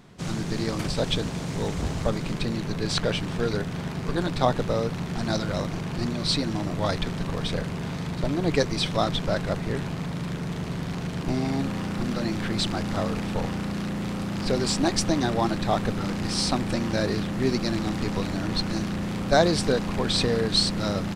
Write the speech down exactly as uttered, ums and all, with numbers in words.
on the video in the section, we'll probably continue the discussion further. We're going to talk about another element, and you'll see in a moment why I took the Corsair. So I'm going to get these flaps back up here, and I'm going to increase my power to full. So this next thing I want to talk about is something that is really getting on people's nerves, and that is the Corsair's uh,